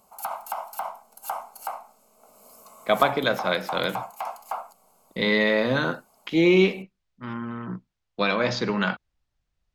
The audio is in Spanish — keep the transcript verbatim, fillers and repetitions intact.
Capaz que la sabes, a ver. Eh, ¿qué? mm, bueno, voy a hacer una.